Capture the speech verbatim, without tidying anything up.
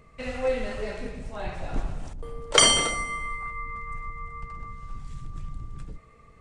Wait a minute, we have to keep the flags out.